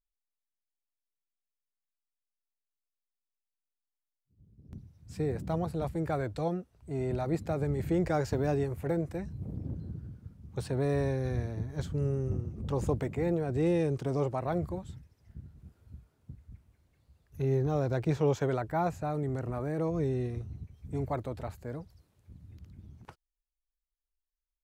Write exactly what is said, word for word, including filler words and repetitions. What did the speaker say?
Sí, estamos en la finca de Tom y la vista de mi finca que se ve allí enfrente, pues se ve, es un trozo pequeño allí entre dos barrancos. Y nada, desde aquí solo se ve la casa, un invernadero y, y un cuarto trastero.